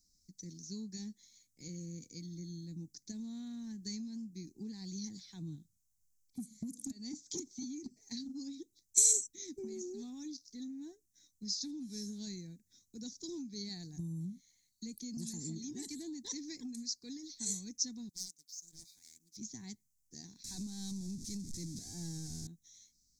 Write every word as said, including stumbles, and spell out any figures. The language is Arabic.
الزوجة اللي المجتمع دايما بيقول عليها الحما. فناس كتير أول بيسمعوا الكلمة وشهم بيتغير وضغطهم بيعلى. لكن خلينا كده نتفق ان مش كل الحموات شبه بعض بصراحة. يعني في ساعات حما ممكن تبقى